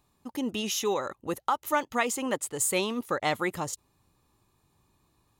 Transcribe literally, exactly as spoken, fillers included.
you can be sure with upfront pricing that's the same for every customer.